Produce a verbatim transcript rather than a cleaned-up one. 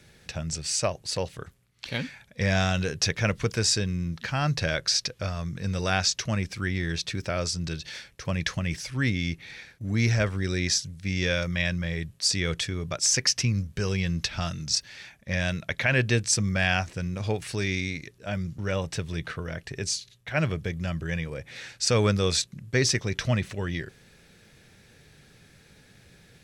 tons of sul- sulfur. Okay. And to kind of put this in context, um, in the last twenty-three years, two thousand to twenty twenty-three, we have released via man-made C O two about sixteen billion tons. And I kind of did some math, and hopefully I'm relatively correct. It's kind of a big number anyway. So in those basically twenty-four years,